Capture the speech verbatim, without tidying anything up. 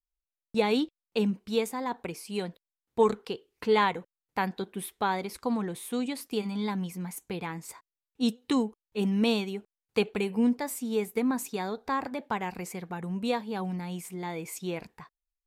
Y ahí empieza la presión, porque, claro, tanto tus padres como los suyos tienen la misma esperanza. Y tú, en medio, te preguntas si es demasiado tarde para reservar un viaje a una isla desierta.